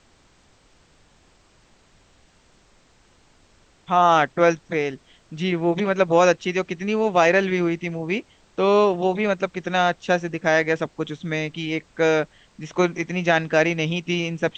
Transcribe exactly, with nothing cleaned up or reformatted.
हाँ, twelfth fail. जी, वो भी मतलब बहुत अच्छी थी और कितनी वो वायरल भी हुई थी मूवी। तो वो भी मतलब कितना अच्छा से दिखाया गया सब कुछ उसमें, कि एक अ, जिसको इतनी जानकारी नहीं थी इन सब